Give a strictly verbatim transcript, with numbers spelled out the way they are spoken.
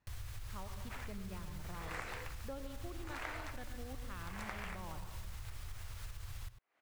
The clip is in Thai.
เขาคิดกันอย่างไรโดยมีผู้ที่มาตั้งกระทู้ถามในบอร์ด